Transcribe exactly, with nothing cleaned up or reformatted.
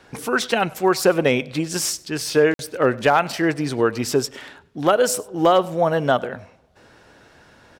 In First John four, seven, eight, Jesus just shares, or John shares these words. He says, let us love one another.